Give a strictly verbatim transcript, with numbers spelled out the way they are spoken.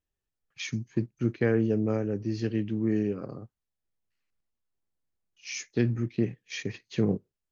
Je suis peut-être bloqué à Yamal, à Désiré Doué, à... Je suis peut-être bloqué, je suis effectivement.